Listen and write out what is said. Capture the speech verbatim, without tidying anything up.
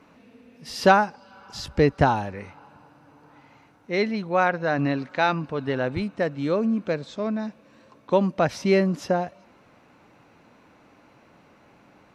sa aspettare. Egli guarda nel campo della vita di ogni persona con pazienza